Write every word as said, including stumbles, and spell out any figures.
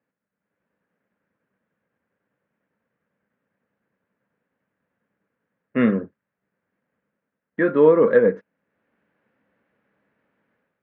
Hımm. Yo, doğru, evet.